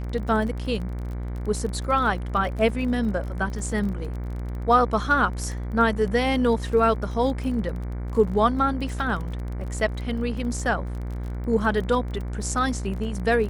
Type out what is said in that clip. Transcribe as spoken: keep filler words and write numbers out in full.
appointed by the king was subscribed by every member of that assembly, while perhaps neither there nor throughout the whole kingdom could one man be found, except Henry himself, who had adopted precisely these very